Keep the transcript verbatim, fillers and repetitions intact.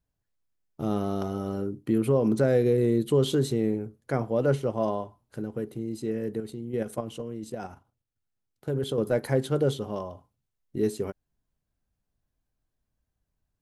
呃，比如说我们在做事情、干活的时候，可能会听一些流行音乐放松一下，特别是我在开车的时候。